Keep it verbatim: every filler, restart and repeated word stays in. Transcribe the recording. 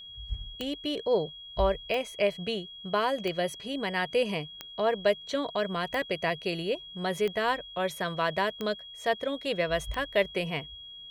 E P O और S F B बाल दिवस भी मनाते हैं और बच्चों और माता पिता के लिए मज़ेदार और संवादात्मक सत्रों की व्यवस्था करते हैं।